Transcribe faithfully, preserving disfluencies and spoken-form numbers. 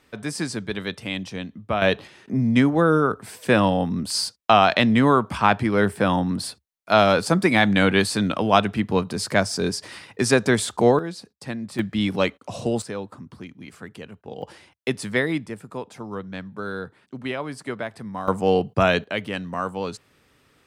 This is a bit of a tangent, but newer films uh, and newer popular films, uh, something I've noticed, and a lot of people have discussed this, is that their scores tend to be like wholesale completely forgettable. It's very difficult to remember. We always go back to Marvel, but again, Marvel is